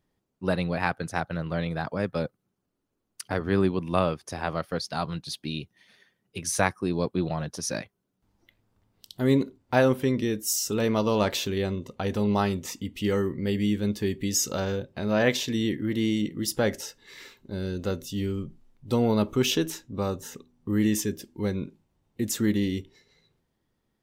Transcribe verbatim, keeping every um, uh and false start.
letting what happens happen and learning that way. But I really would love to have our first album just be exactly what we wanted to say. I mean, I don't think it's lame at all, actually, and I don't mind E P or maybe even two E Ps. Uh, and I actually really respect uh, that you don't want to push it, but release it when it's really